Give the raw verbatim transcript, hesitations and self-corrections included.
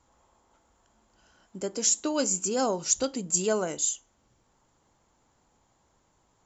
да ты что сделал что ты делаешь